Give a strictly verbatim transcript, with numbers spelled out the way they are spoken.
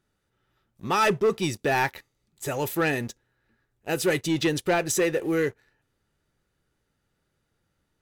MyBookie's back. Tell a friend. That's right, D J's proud to say that we're